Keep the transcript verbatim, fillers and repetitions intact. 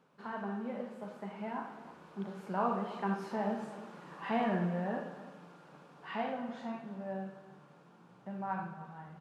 Bei mir ist, dass der Herr, und das glaube ich ganz fest, heilen will, Heilung schenken will im Magenbereich.